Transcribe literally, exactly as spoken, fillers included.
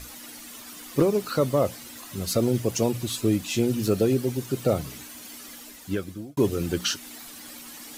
Prorok Habakuk na samym początku swojej księgi zadaje Bogu pytanie: jak długo będę krzyczył?